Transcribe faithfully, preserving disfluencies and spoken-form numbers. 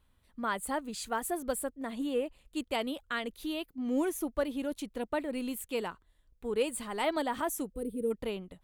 माझा विश्वासच बसत नाहीये की त्यांनी आणखी एक मूळ सुपरहिरो चित्रपट रिलीज केला. पुरे झालाय मला हा सुपरहिरो ट्रेंड.